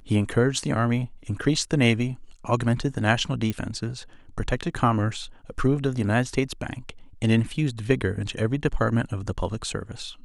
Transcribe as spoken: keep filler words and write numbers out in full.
He encouraged the Army, increased the Navy, augmented the national defenses, protected commerce, approved of the United States Bank, and infused vigor into every department of the public service.